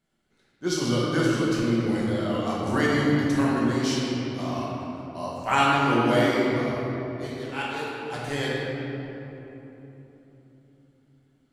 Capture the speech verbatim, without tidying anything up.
This was a this was a team with uh, a gritty determination, uh, uh, finding a way. Uh, and I, I can't.